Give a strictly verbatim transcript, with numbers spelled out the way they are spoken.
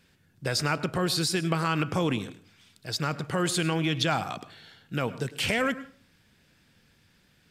That's not the person sitting behind the podium. That's not the person on your job. No, the character